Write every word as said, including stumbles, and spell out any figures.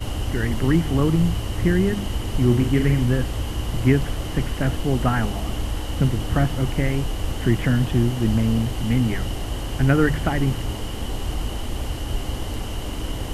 After a brief loading period, you will be given this Gift Successful dialog. Simply press OK to return to the main menu. Another exciting